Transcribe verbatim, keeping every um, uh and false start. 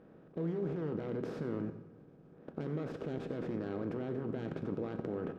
Oh, you'll hear about it soon. I must catch Effie now and drag her back to the blackboard.